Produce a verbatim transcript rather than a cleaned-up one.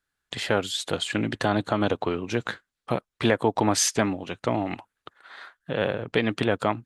şarj istasyonu, bir tane kamera koyulacak. Pa- Plaka okuma sistemi olacak, tamam mı? Ee, benim plakam